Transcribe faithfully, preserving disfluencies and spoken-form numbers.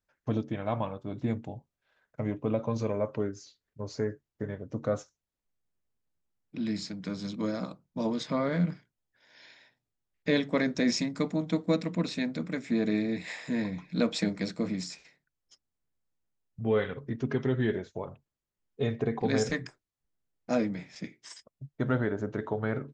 pues lo tiene a la mano todo el tiempo. En cambio, pues la consola la puedes, no sé, tener en tu casa. Listo, entonces voy a, vamos a ver. El cuarenta y cinco punto cuatro por ciento prefiere eh, la opción que escogiste. Bueno, ¿y tú qué prefieres, Juan? Entre En comer, este, c- ah, dime, sí. ¿qué prefieres? ¿Entre comer